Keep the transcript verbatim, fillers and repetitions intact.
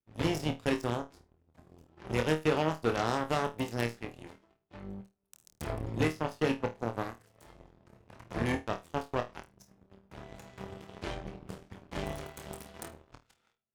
Viz y présente les références de la Harvard Business Review. L'essentiel pour convaincre, lu par François Hatt.